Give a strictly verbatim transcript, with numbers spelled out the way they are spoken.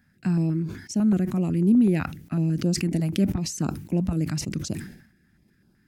Ähm, Sanna Rekola oli nimi ja äh, työskentelen Kepassa globaalikasvatuksen